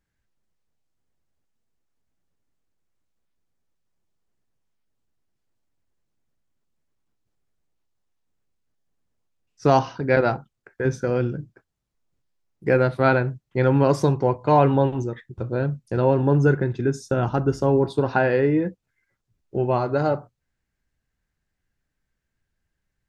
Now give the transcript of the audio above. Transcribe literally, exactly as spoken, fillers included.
صح جدع، كنت لسه اقول لك. جدع فعلا، يعني هم اصلا توقعوا المنظر، انت فاهم، يعني هو المنظر كانش لسه حد صور صورة حقيقية. وبعدها